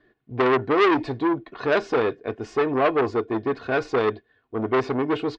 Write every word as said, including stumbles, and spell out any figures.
their ability to do chesed at the same levels that they did chesed when the Beis Hamikdash was